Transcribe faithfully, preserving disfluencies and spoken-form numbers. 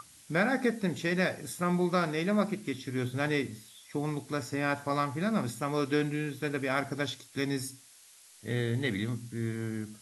Merak ettim şeyle İstanbul'da neyle vakit geçiriyorsun? Hani çoğunlukla seyahat falan filan ama İstanbul'a döndüğünüzde de bir arkadaş kitleniz e, ne bileyim